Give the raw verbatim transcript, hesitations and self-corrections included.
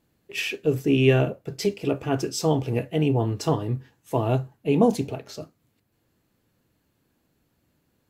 each of the uh, particular pads it's sampling at any one time via a multiplexer.